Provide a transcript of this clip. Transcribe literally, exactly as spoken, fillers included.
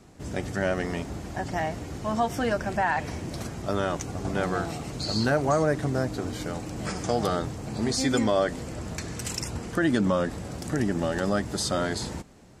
Thank you for having me. Okay. Well, hopefully you'll come back. I know. I'm never. I'm never. Why would I come back to the show? Hold on. Let me see the mug. Pretty good mug. Pretty good mug. I like the size.